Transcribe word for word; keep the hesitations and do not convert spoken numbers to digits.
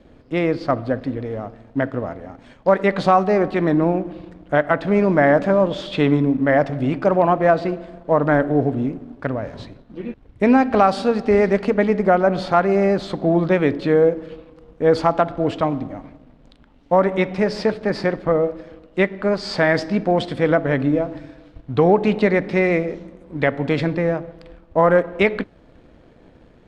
ये सबजैक्ट जिहड़े आ मैं करवा रहा। और एक साल दे विच मैनूं अठवीं नूं मैथ और छेवीं नूं मैथ भी करवाउणा पिया सी और मैं वो भी करवाया सी। इन्हां क्लासिस ते देखिए पहली तो गल है सारे स्कूल दे विच सत्त अठ पोस्टां हुंदियां और इत्थे सिर्फ तो सिर्फ एक साइंस की पोस्ट फिलअप हैगी आ, दो टीचर इत्थे डेपूटेशन ते आ और एक